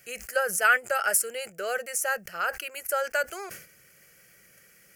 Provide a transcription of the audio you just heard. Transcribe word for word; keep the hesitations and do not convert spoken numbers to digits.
इतलो जाणटो आसूनय दर दिसा धा किमी चलता तूं?